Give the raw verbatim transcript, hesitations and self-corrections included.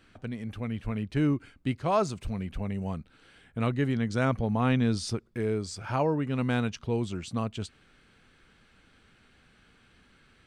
happen in twenty twenty-two because of twenty twenty-one. And I'll give you an example. Mine is is how are we going to manage closers, not just